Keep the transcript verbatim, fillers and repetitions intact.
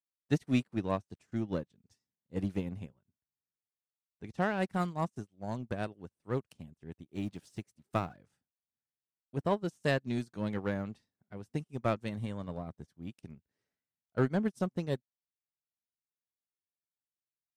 This week, we lost a true legend, Eddie Van Halen. The guitar icon lost his long battle with throat cancer at the age of sixty-five. With all this sad news going around, I was thinking about Van Halen a lot this week, and I remembered something I'd